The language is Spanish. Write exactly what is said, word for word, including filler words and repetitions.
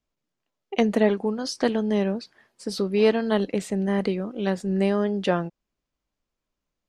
Entre algunos teloneros se subieron al escenario las Neon Young.